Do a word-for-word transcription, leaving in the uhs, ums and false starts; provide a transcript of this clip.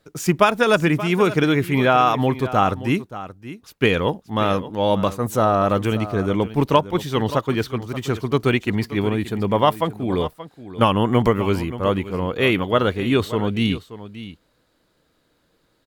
Si parte all'aperitivo e credo che finirà molto tardi, spero, ma ho abbastanza ragione di crederlo. Purtroppo ci sono un sacco di ascoltatrici e ascoltatori che mi scrivono dicendo ma vaffanculo. No, non, non proprio così, però dicono ehi, ma guarda che io sono di...